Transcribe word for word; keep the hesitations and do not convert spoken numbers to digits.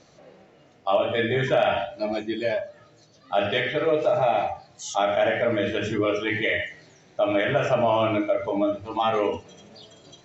ಅವತ್ತಿನ ದಿವಸ ನಮ್ಮ ಜಿಲ್ಲೆಯ ಅಧ್ಯಕ್ಷರು ಸಹ ಆ ಕಾರ್ಯಕ್ರಮ ಯಶಸ್ವಿಗೊಳಿಸಲಿಕ್ಕೆ ತಮ್ಮ ಎಲ್ಲ ಸಮೂಹವನ್ನು ಕರ್ಕೊಂಡ್ಬಂದು ಸುಮಾರು